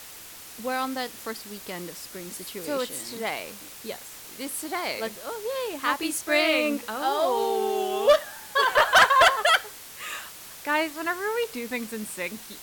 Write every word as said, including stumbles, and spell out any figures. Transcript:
We're on that first weekend of spring situation. So it's today. Yes. It's today. Let's, oh, yay. Happy, Happy spring. spring. Oh. oh. Guys, whenever we do things in sync,